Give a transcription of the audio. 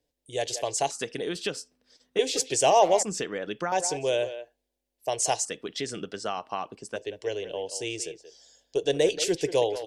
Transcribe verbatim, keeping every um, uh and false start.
yeah, just fantastic. And it was just, it was just bizarre, wasn't it, really? Brighton were fantastic, which isn't the bizarre part because they've been brilliant all season. But the nature of the goals